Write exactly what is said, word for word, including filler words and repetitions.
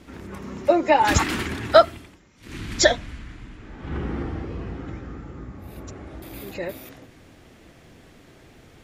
Oh god. Oh. Okay.